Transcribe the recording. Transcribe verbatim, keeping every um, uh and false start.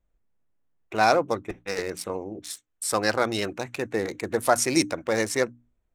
Claro, porque eh, son, son herramientas que te, que te facilitan, pues, de cierta